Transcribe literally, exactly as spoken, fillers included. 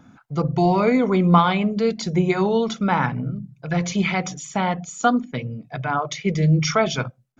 The boy reminded the old man that he had said something about hidden treasure.